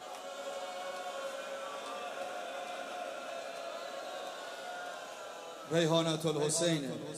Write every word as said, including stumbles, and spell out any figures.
ریحانة الحسین.